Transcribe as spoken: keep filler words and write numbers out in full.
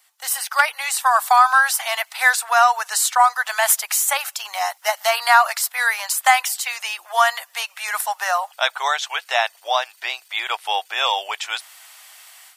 This is great news for our farmers, and it pairs well with the stronger domestic safety net that they now experience thanks to the One Big Beautiful Bill. Of course, with that One Big Beautiful Bill, which was